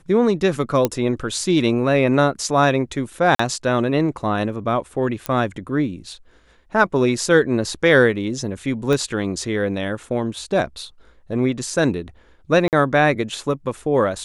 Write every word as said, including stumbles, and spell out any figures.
The only difficulty in proceeding lay in not sliding too fast down an incline of about forty-five degrees. Happily, certain asperities and a few blisterings here and there formed steps, and we descended, letting our baggage slip before us